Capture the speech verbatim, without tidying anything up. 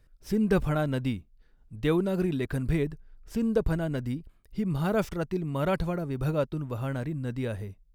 सिंदफणा नदी देवनागरी लेखनभेद सिंदफना नदी ही महाराष्ट्रातील मराठवाडा विभागातून वाहणारी नदी आहे.